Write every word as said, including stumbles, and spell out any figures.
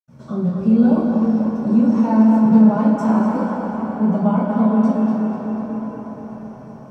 On the pillow, you have the white tag with the barcode.